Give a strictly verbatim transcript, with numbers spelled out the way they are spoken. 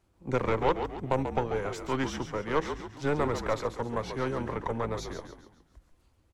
De rebot, van poder estudis superiors, gent amb escassa formació i amb recomanació.